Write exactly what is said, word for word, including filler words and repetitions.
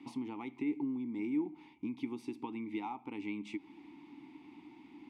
próximo já vai ter um e-mail em que vocês podem enviar pra gente